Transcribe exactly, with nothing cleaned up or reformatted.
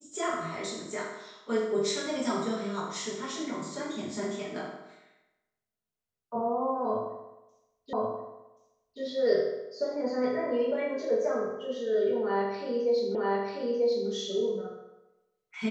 酱还是什么酱，我我吃了那个酱，我觉得很好吃，它是那种酸甜酸甜的。哦，就是酸甜酸甜。那你一般用这个酱，就是用来配一些什么？用来配一些什么食物呢？